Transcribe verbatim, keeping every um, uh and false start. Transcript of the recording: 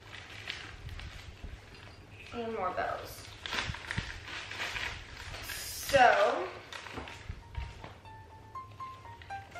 And more bows. So,